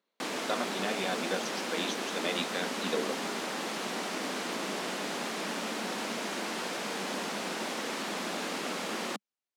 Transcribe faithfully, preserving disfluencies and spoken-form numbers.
La maquinària a diversos països d'Amèrica i d'Europa.